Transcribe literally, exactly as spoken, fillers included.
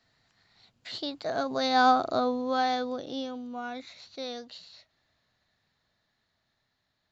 Peter will arrive in March sixth.